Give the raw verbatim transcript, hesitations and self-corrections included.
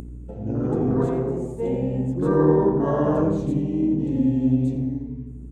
Notice things go marching in.